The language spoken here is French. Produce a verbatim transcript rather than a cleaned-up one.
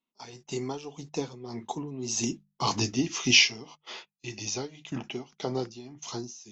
A été majoritairement colonisé par des défricheurs et des agriculteurs canadiens-français.